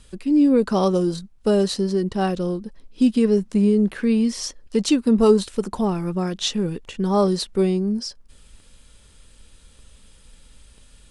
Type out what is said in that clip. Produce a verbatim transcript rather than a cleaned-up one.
Can you recall those verses entitled, He giveth the increase, that you composed for the choir of our church in Holly Springs?